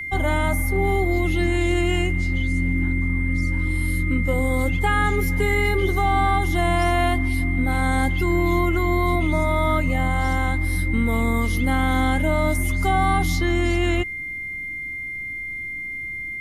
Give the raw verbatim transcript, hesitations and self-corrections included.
Służyć, bo tam w tym dworze, matulu moja, można rozkoszyć.